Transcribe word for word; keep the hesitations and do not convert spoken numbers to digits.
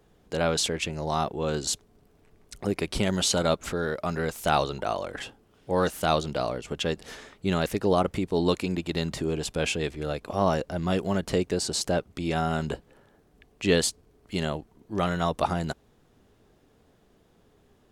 that I was searching a lot was like a camera setup for under a thousand dollars or a thousand dollars, which I, you know, I think a lot of people looking to get into it, especially if you're like, oh, I, I might want to take this a step beyond just, you know, running out behind the